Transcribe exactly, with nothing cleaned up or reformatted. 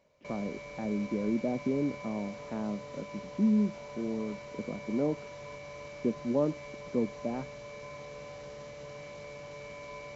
try adding dairy back in, I'll have a piece of cheese or a glass of milk just once, go back